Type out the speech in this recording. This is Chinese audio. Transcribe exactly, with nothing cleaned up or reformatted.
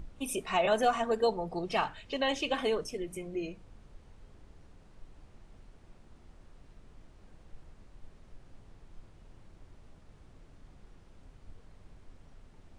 一起拍，然后最后还会给我们鼓掌，真的是一个很有趣的经历。